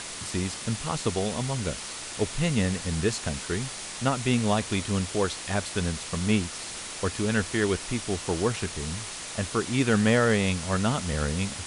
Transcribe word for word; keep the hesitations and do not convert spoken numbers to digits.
sees impossible among us. Opinion in this country, not being likely to enforce abstinence from meats, or to interfere with people for worshiping, and for either marrying or not marrying